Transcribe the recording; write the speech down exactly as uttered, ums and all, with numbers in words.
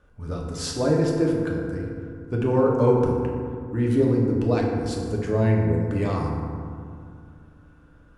Without the slightest difficulty, the door opened, revealing the blackness of the drawing room beyond.